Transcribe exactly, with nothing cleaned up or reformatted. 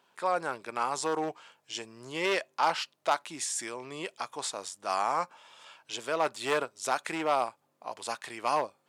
Kláňam k názoru, že nie je až taký silný, ako sa zdá, že veľa dier zakrýva, alebo zakrýval